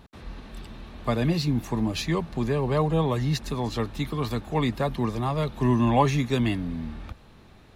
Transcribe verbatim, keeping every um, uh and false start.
Per a més informació podeu veure la llista dels articles de qualitat ordenada cronològicament.